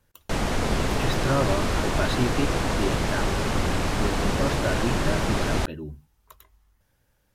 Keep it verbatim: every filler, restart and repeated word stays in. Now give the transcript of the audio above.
Es troba al Pacífic oriental: des de Costa Rica fins al Perú.